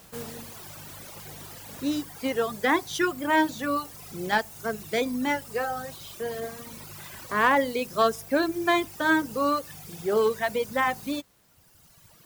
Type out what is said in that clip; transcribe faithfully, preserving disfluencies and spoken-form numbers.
I turandage au gringeau, notre belle-mère gauche. Elle est grosse comme un timbeau, il y aura de la vie.